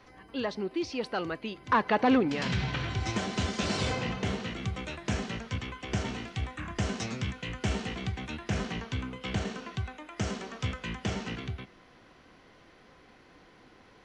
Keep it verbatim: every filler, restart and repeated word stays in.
Les notícies del matí a Catalunya.